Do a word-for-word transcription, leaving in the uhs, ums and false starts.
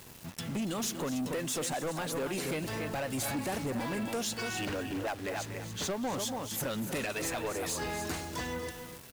Vinos con intensos aromas de origen para disfrutar de momentos inolvidables. Somos Frontera de Sabores.